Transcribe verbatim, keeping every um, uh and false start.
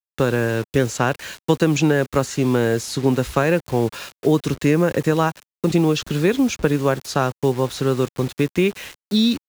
para pensar. Voltamos na próxima segunda-feira com outro tema. Até lá, continua a escrever-nos para eduardo sá arroba observador ponto pt e